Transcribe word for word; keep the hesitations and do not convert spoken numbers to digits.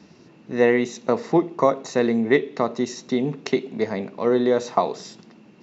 There IS A Food Court Selling Red Tortoise Steamed Cake behind Aurelia's House